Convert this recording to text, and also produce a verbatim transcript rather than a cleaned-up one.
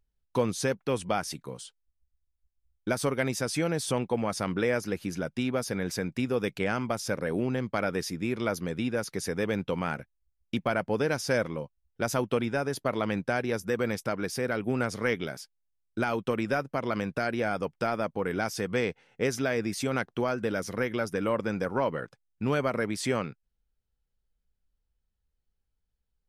Conceptos básicos. Las organizaciones son como asambleas legislativas en el sentido de que ambas se reúnen para decidir las medidas que se deben tomar, y para poder hacerlo, las autoridades parlamentarias deben establecer algunas reglas. La autoridad parlamentaria adoptada por el A C B es la edición actual de las reglas del orden de Robert, nueva revisión.